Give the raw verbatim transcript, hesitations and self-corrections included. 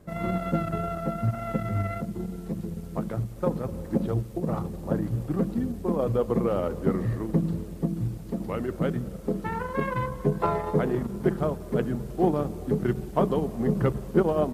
Пока солдат кричал «Ура!», парик другим была добра, держусь с вами пари. По ней вздыхал один улан и преподобный капеллан.